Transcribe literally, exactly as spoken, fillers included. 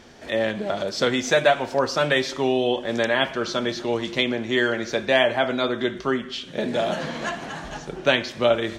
And uh, so he said that before Sunday school, and then after Sunday school, he came in here and he said, "Dad, have another good preach." And uh, I said, "Thanks, buddy."